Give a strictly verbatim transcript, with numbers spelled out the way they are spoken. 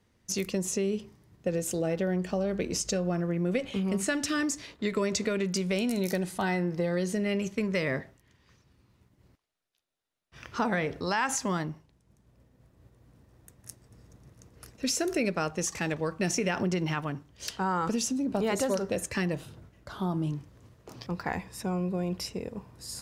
You can see that it's lighter in color, but you still want to remove it. Mm-hmm. And sometimes you're going to go to devein and you're going to find there isn't anything there. All right, last one. There's something about this kind of work. Now, see, that one didn't have one. Uh, but there's something about yeah, this work that's kind of calming. Okay, so I'm going to